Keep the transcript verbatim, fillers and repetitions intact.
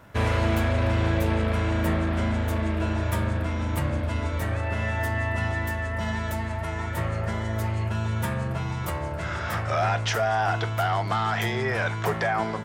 I tried to bow my head, put down the